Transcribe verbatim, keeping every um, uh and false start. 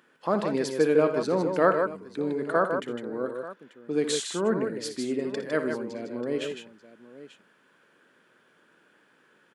Ponting has fitted up his own darkroom, doing the carpentering work with extraordinary speed and to everyone's admiration.